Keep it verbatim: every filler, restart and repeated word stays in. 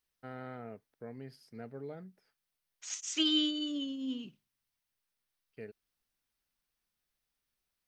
Ah, Promise Neverland. Sí. Que